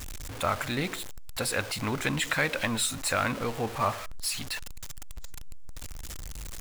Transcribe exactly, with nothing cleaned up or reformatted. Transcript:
dargelegt, dass er die Notwendigkeit eines sozialen Europa sieht.